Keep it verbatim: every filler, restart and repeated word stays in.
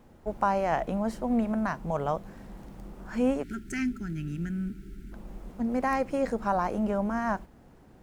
โทรไปอ่ะอิงว่าช่วงนี้มันหนักหมดแล้วเฮ้ยรับแจ้งก่อนอย่างนี้มันมันไม่ได้พี่คือภาระอิงเยอะมาก